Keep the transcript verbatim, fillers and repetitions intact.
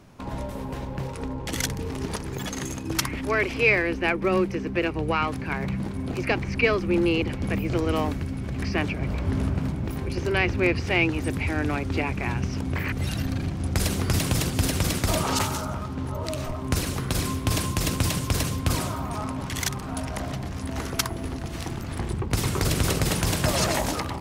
Word here is that Rhodes is a bit of a wild card. He's got the skills we need, but he's a little eccentric. Which is a nice way of saying he's a paranoid jackass.